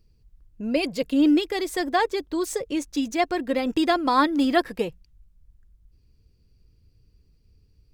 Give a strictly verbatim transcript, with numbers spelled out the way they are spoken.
में जकीन निं करी सकदा जे तुस इस चीजै पर गरैंटी दा मान नेईं रखगे।